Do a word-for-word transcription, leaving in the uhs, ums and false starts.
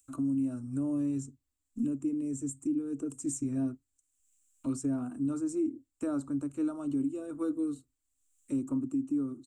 comunidad no es, no tiene ese estilo de toxicidad. O sea, no sé si te das cuenta que la mayoría de juegos eh, competitivos